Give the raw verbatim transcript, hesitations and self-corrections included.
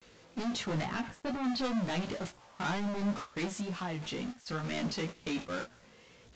into an accidental night of crime and crazy hijinks romantic paper.